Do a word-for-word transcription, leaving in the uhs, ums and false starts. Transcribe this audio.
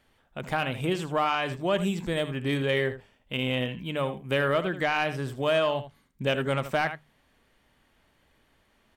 uh, kind of his rise, what he's been able to do there. And, you know, there are other guys as well that are going to factor